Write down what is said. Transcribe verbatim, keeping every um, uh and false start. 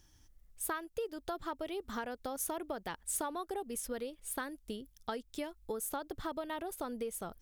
ଶାନ୍ତିଦୂତ ଭାବରେ ଭାରତ ସର୍ବଦା ସମଗ୍ର ବିଶ୍ୱରେ ଶାନ୍ତି, ଐକ୍ୟ ଓ ସଦ୍‌ଭାବନାର ସନ୍ଦେଶ